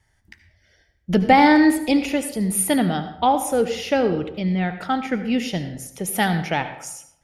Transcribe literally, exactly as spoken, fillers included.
The band's interest in cinema also showed in their contributions to soundtracks.